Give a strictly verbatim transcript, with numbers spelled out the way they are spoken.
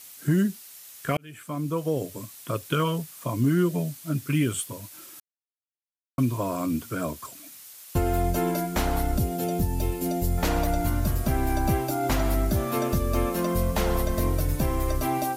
Hu kan ich van der Rohre, dat Dörr van Mürer en Pliester, andere Handwerker.